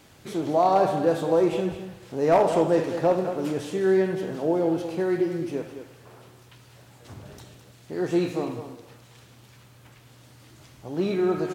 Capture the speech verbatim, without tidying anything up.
lies and desolations, and they also make a covenant with the Assyrians, and oil is carried to Egypt. Here's Ephraim, a leader of the